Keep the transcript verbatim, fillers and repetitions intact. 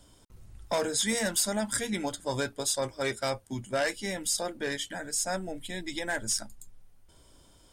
آرزوی امسالم خیلی متفاوت با سالهای قبل بود و اگه امسال بهش نرسم ممکنه دیگه نرسم.